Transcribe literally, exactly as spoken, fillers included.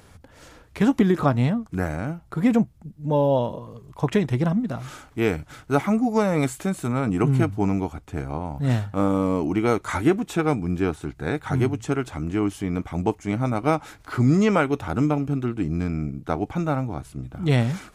계속 빌릴 거 아니에요? 네. 그게 좀 뭐 걱정이 되긴 합니다. 예. 그래서 한국은행의 스탠스는 이렇게 음. 보는 것 같아요. 예. 어, 우리가 가계부채가 문제였을 때 가계부채를 잠재울 수 있는 방법 중에 하나가 금리 말고 다른 방편들도 있는다고 판단한 것 같습니다. 예.